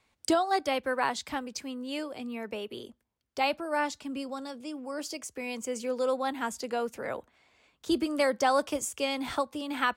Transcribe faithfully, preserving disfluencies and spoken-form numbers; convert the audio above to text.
Don't let diaper rash come between you and your baby. Diaper rash can be one of the worst experiences your little one has to go through. Keeping their delicate skin healthy and happy